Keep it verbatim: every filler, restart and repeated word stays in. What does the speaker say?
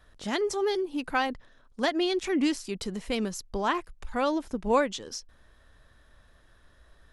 "Gentlemen," he cried, "let me introduce you to the famous Black Pearl of the Borgias."